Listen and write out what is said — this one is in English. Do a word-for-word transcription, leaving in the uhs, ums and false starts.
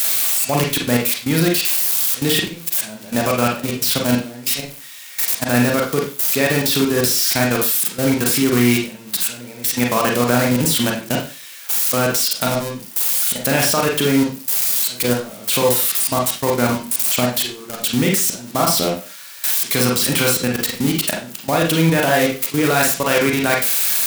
wanting to make music initially, and I never learned any instrument or anything, and I never could get into this kind of learning the theory and learning anything about it or learning an instrument. Yeah? But um, then I started doing like a twelve-month program trying to learn to mix and master because I was interested in the technique, and while doing that I realized what I really liked